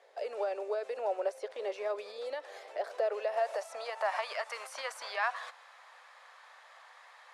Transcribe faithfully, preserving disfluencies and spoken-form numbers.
ونواب ومنسقين جهويين اختاروا لها تسمية هيئة سياسية